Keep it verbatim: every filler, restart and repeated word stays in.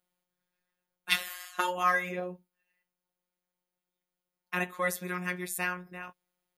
How are you? And of course, we don't have your sound now.